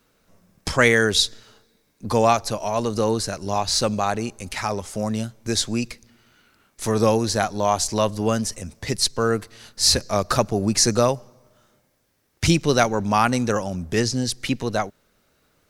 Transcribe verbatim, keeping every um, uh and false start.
Prayers go out to all of those that lost somebody in California this week, for those that lost loved ones in Pittsburgh a couple weeks ago, people that were minding their own business, people that